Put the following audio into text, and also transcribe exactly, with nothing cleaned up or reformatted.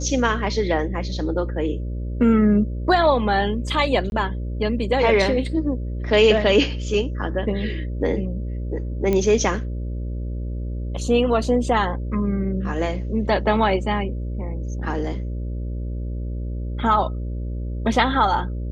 器吗？还是人？还是什么都可以？嗯，不然我们猜人吧，人比较有趣。可以可以，行，好的。那、嗯、那你先想。行，我先想。嗯，好嘞。你等等我一下，看一下。好嘞。好，我想好了。